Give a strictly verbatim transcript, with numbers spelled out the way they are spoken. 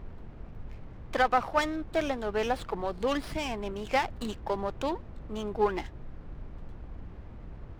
Trabajó en telenovelas como Dulce Enemiga y Como tú, ninguna.